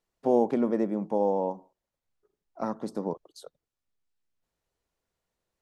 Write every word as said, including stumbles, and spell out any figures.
po' che lo vedevi un po' a questo corso.